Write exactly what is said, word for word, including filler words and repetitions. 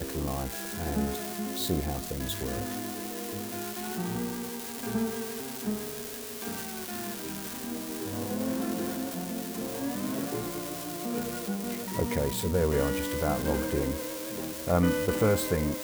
Second Life and see how things work. Okay, so there we are, just about logged in. Um, the first thing